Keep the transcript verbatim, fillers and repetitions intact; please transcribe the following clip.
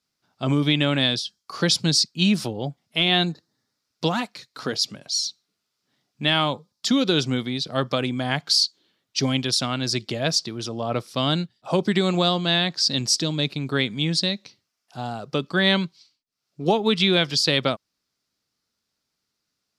a movie known as Christmas Evil and Black Christmas. Now, two of those movies, our buddy Max joined us on as a guest. It was a lot of fun. Hope you're doing well, Max, and still making great music. Uh, but Graham, what would you have to say about